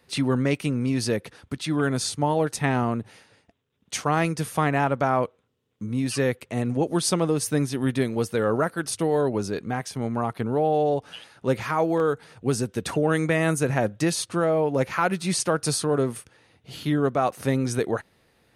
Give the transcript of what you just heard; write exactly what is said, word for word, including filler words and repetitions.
You were making music, but you were in a smaller town trying to find out about music. And what were some of those things that we were doing? Was there a record store? Was it Maximum Rock and Roll? Like, how were, was it the touring bands that had distro? Like, how did you start to sort of hear about things that were